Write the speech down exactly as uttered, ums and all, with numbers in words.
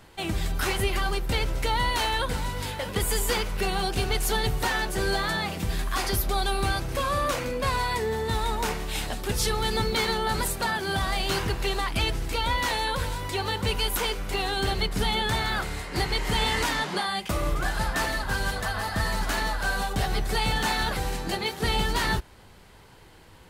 Crazy how we fit, girl. This is it, girl. Give me twenty-five to life. I just wanna rock all night long. I put you in the middle of my spotlight. You could be my it, girl. You're my biggest hit, girl. Let me play it loud. Let me play it loud like. Oh, oh, oh, oh, oh, oh, oh. Let me play it loud. Let me play it loud.